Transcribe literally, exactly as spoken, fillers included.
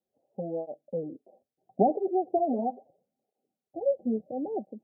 four eight. Welcome to the show, Max. Thank you so much. It's